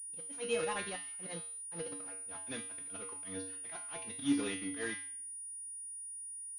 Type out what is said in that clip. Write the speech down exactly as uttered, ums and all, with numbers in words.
hit this idea or that idea, and then I make it look right. Yeah, and then I think another cool thing is like I, I can easily be very